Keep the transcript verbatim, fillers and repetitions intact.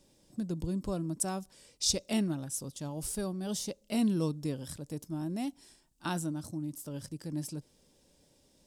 מדברים פה על מצב שאין מה לעשות, שהרופא אומר שאין לו דרך לתת מענה, אז אנחנו נצטרך להיכנס